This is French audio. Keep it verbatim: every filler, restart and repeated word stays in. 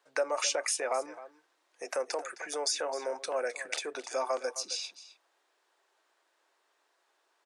Dharmakshakseram est un temple plus ancien remontant à la culture de Dvaravati.